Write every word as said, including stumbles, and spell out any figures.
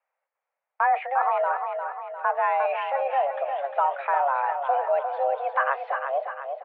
八月十六号呢，他在深圳主持召开了中国经济大赏